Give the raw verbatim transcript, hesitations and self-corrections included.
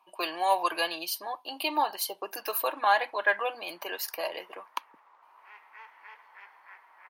quel nuovo organismo, in che modo si è potuto formare gradualmente lo scheletro.